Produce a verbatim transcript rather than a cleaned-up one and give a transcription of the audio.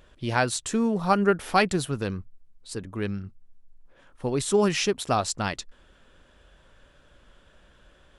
"He has two hundred fighters with him," said Grim, "for we saw his ships last night."